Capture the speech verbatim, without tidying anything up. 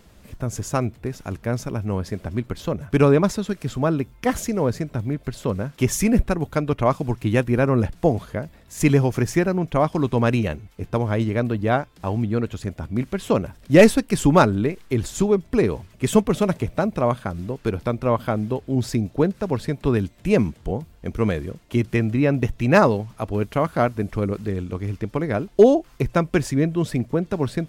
que están cesantes alcanzan las novecientas mil personas. Pero además a eso hay que sumarle casi novecientas mil personas que sin estar buscando trabajo porque ya tiraron la esponja, si les ofrecieran un trabajo lo tomarían. Estamos ahí llegando ya a un millón ochocientas mil personas. Y a eso hay que sumarle el subempleo, que son personas que están trabajando, pero están trabajando un cincuenta por ciento del tiempo en promedio, que tendrían destinado a poder trabajar dentro de lo, de lo que es el tiempo legal, o están percibiendo un cincuenta por ciento